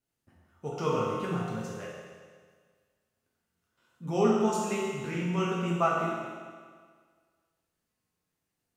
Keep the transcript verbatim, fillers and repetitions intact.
ഒക്ടോബറിലേക്ക് മാറ്റിവെച്ചത്. Gold കോസ്റ്റിലെ dream world theme പാർക്കിൽ